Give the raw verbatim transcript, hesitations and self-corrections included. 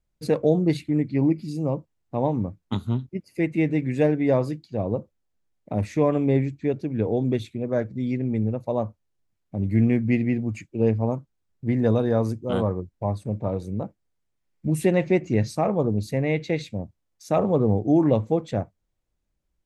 Mesela on beş günlük yıllık izin al. Tamam mı? Hı hı. Git Fethiye'de güzel bir yazlık kirala. Yani şu anın mevcut fiyatı bile on beş güne belki de yirmi bin lira falan. Hani günlüğü bir bir buçuk liraya falan villalar, yazlıklar Evet. var böyle pansiyon tarzında. Bu sene Fethiye sarmadı mı? Seneye Çeşme. Sarmadı mı? Urla, Foça.